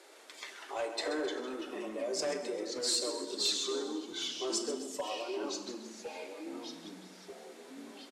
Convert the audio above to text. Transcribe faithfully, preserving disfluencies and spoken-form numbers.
I turned, and as I did so, the screw must have fallen out.